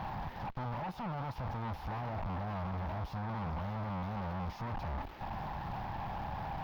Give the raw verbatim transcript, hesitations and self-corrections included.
I also noticed that they would fly up and down in an absolutely random manner in the short term.